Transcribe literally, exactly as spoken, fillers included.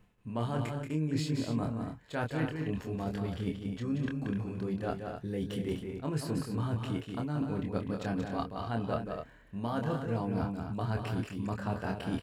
ꯃꯍꯥꯛ ꯏꯪ ꯂꯤꯁꯤꯡ ꯑꯃ ꯆꯥꯇ꯭ꯔꯦꯠ ꯍꯨꯝꯐꯨ ꯃꯥꯊꯣꯏꯒꯤ ꯖꯨꯟ ꯀꯨꯟꯍꯨꯝꯗꯣꯏꯗ ꯂꯩꯈꯤꯗꯦ ꯑꯃꯁꯨꯡ ꯃꯍꯥꯛꯀꯤ ꯑꯉꯥꯡ ꯑꯣꯏꯔꯤꯕ ꯃꯆꯥꯅꯨꯄꯥ ꯑꯍꯥꯟꯕ ꯃꯥꯙꯕ ꯔꯥꯎꯅ ꯃꯍꯥꯛꯀꯤ ꯃꯈꯥ ꯇꯥꯈꯤ꯫